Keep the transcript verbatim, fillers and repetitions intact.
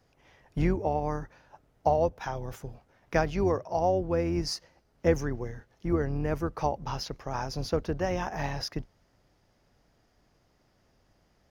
You are all-powerful. God, you are always everywhere. You are never caught by surprise. And so today I ask